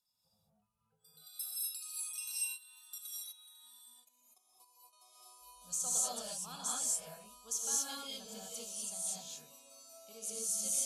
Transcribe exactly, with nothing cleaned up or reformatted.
The Sullivan Monastery was founded in the fifteenth century. It is considered